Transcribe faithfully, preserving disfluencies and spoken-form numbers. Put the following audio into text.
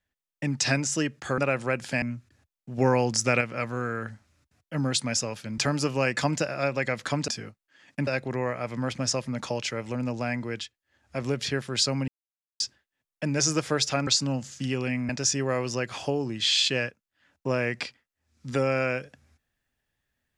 intensely per that I've read fan worlds that I've ever immersed myself in. In terms of like come to uh, like I've come to in Ecuador, I've immersed myself in the culture. I've learned the language. I've lived here for so many years, and this is the first time personal feeling and to see where I was like, holy shit, like the